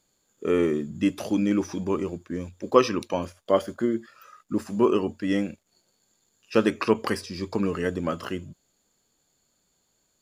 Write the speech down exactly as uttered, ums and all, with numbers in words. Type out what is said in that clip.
euh, détrôner le football européen. Pourquoi je le pense? Parce que le football européen, tu as des clubs prestigieux comme le Real de Madrid,